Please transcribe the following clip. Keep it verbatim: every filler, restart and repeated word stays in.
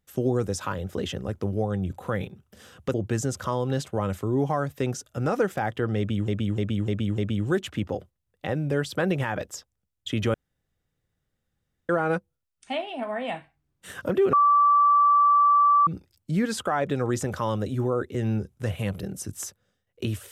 for this high inflation, like the war in Ukraine. But business columnist Rana Foroohar thinks another factor may be, maybe, maybe, maybe, maybe rich people and their spending habits. She joined. Hey, Rana. Hey, how are you? I'm doing. You described in a recent column that you were in the Hamptons. It's a